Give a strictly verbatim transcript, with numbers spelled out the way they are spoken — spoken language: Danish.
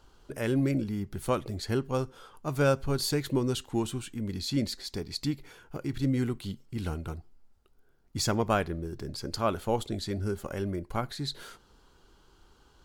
almindelige befolkningshelbred og været på et seks måneders kursus i medicinsk statistik og epidemiologi i London. I samarbejde med den centrale forskningsenhed for almen praksis